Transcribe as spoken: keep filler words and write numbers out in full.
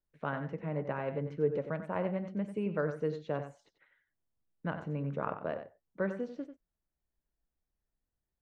fun to kind of dive into a different side of intimacy versus just, not to name drop, but versus just